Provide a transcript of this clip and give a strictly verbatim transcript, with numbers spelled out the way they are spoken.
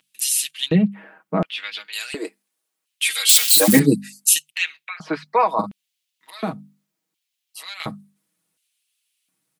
discipliné, bah, tu vas jamais y arriver. Tu vas jamais y arriver. Si tu n'aimes pas ce sport, voilà. Voilà.